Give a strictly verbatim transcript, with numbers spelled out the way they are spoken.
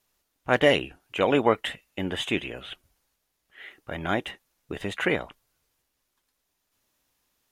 By day, Joly worked in the studios; by night, with his trio.